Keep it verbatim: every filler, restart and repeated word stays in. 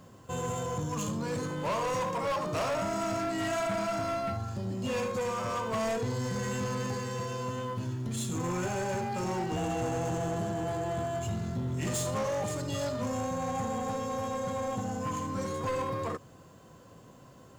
Ложных оправдания не говори, все это ложь, и слов не нужных